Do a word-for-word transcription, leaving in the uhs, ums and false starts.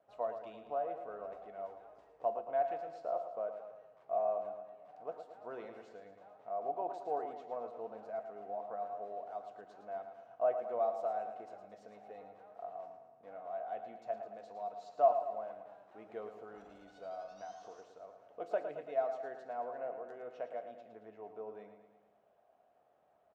as far as gameplay for like, you know, public matches and stuff, but um, it looks really interesting. Uh, we'll go explore each one of those buildings after we walk around the whole outskirts of the map. I like to go outside in case I miss anything. Um, you know, I, I do tend to miss a lot of stuff when we go through these uh, map tours. So looks like we hit the outskirts now. We're gonna we're gonna go check out each individual building.